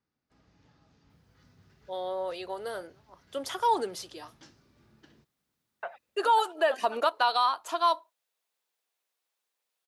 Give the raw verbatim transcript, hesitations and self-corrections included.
어, 이거는 좀 차가운 음식이야. 뜨거운데 담갔다가 차갑,